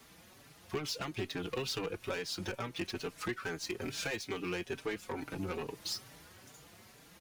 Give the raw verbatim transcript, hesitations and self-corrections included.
Pulse amplitude also applies to the amplitude of frequency and phase-modulated waveform envelopes.